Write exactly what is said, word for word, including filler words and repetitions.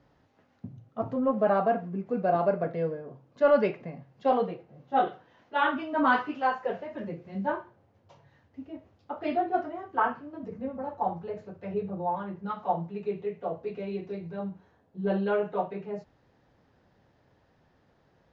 अब तुम लोग बराबर बिल्कुल बराबर बटे हुए हो। चलो देखते हैं चलो देखते हैं चलो प्लांट किंगडम आज की क्लास करते हैं, फिर देखते हैं ना, ठीक है। अब कई बार क्या होता है ना, प्लांट किंगडम दिखने में बड़ा कॉम्प्लेक्स लगता है, हे भगवान इतना कॉम्प्लिकेटेड टॉपिक है, ये तो एकदम लल्लड़ टॉपिक है।